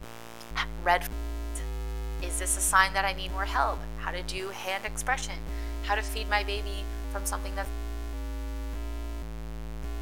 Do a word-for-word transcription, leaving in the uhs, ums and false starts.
red flags. Is this a sign that I need more help? How to do hand expression, how to feed my baby from something that's